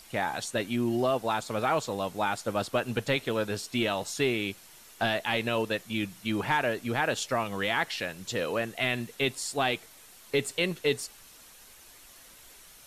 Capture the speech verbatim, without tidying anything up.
podcast that you love Last of Us. I also love Last of Us, but in particular this D L C, uh, I know that you you had a you had a strong reaction to, and and it's like it's in it's